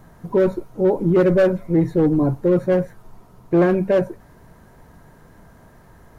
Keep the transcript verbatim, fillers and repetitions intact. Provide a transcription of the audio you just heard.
Hongos o hierbas rizomatosas, plantas